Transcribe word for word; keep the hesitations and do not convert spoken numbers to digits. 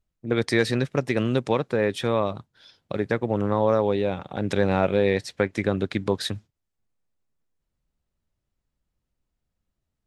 Lo que estoy haciendo es practicando un deporte. De hecho, a- ahorita como en una hora voy a, a entrenar, eh, estoy practicando kickboxing.